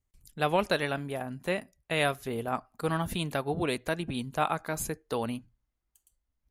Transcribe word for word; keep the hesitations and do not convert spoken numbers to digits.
La volta dell'ambiente è a vela con una finta cupoletta dipinta a cassettoni.